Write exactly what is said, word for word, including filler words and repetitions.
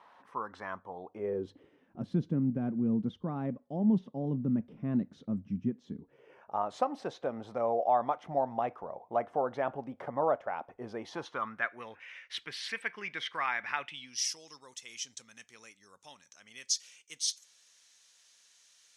for example, is a system that will describe almost all of the mechanics of jiu-jitsu. Uh, some systems, though, are much more micro. Like, for example, the Kimura trap is a system that will specifically describe how to use shoulder rotation to manipulate your opponent. I mean, it's it's